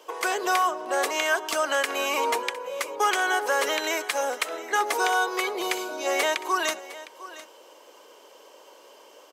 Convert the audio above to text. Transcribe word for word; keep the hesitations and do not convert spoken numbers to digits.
Upendo ndani yake una nini? Mbona nadhalilika? Nafahamini yeye kule